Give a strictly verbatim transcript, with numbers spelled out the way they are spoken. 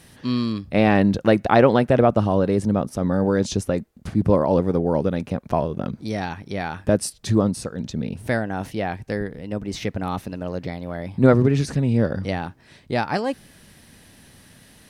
Mm. And like, I don't like that about the holidays and about summer, where it's just like people are all over the world and I can't follow them. Yeah, yeah. That's too uncertain to me. Fair enough. Yeah, they're nobody's shipping off in the middle of January. No, everybody's just kind of here. Yeah, yeah. I like.